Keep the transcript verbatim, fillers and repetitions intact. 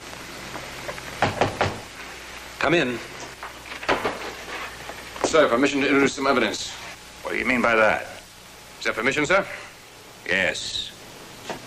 Come in. Sir, permission to introduce some evidence. What do you mean by that? Is that permission, sir? Yes.